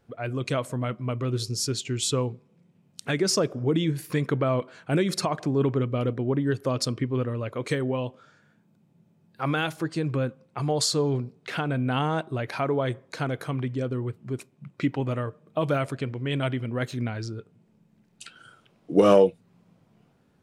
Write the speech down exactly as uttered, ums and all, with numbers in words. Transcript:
I look out for my, my brothers and sisters. So I guess, like, what do you think about, I know you've talked a little bit about it, but what are your thoughts on people that are like, okay, well, I'm African, but I'm also kind of not. Like, how do I kind of come together with, with people that are of African, but may not even recognize it? Well,